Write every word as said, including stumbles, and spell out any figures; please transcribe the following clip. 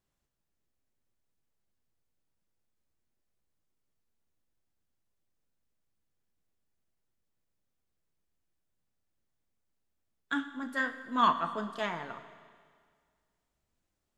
อ่ะมันจะเหมาะกับคนแก่เหรอ